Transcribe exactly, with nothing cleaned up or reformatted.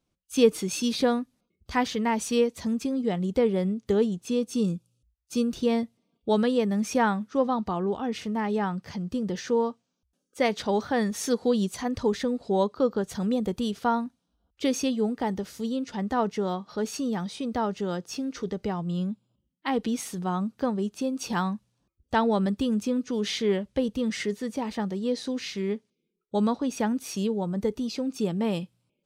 借此牺牲，他使那些曾经远离的人得以接近。今天我们也能像若望保禄二世那样肯定地说，在仇恨似乎已参透生活各个层面的地方，这些勇敢的福音传道者和信仰殉道者清楚地表明，爱比死亡更为坚强。当我们定睛注视被钉十字架上的耶稣时，我们会想起我们的弟兄姐妹，